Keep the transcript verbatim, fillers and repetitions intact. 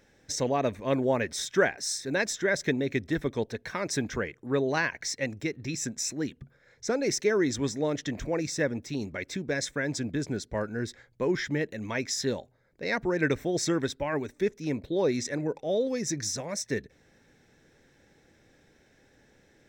It's a lot of unwanted stress, and that stress can make it difficult to concentrate, relax, and get decent sleep. Sunday Scaries was launched in twenty seventeen by two best friends and business partners, Bo Schmidt and Mike Sill. They operated a full-service bar with fifty employees and were always exhausted.